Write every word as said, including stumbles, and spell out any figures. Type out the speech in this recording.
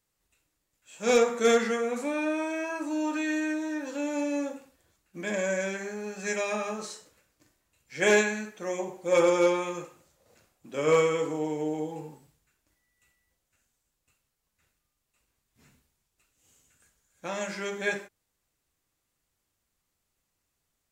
Ce que je veux vous dire, mais hélas, j'ai trop peur de vous. Quand je guette